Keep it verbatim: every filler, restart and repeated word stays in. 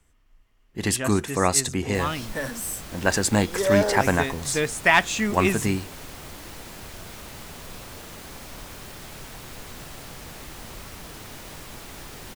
It is Justice good for us to be blind. here, yes. and let us make yeah. three tabernacles, like the, the statue one is... for thee.